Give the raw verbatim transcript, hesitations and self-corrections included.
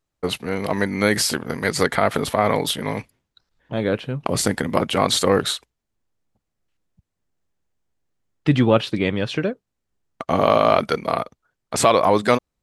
Yes, man. I mean, the Knicks, I mean, it's like conference finals, you know. I got you. I was thinking about John Starks. Did you watch the game yesterday? Uh, I did not. I saw that I was gonna.